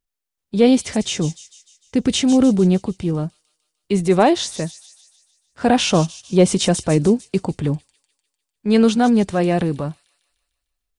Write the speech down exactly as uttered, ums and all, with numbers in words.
Я есть хочу. Ты почему рыбу не купила? Издеваешься? Хорошо, я сейчас пойду и куплю. Не нужна мне твоя рыба.